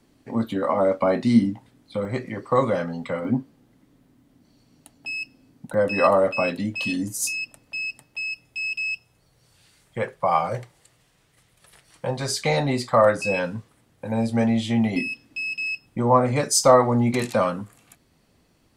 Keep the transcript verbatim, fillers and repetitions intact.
with your R F I D. So hit your programming code, grab your R F I D keys, hit five, and just scan these cards in, and as many as you need. You'll want to hit start when you get done.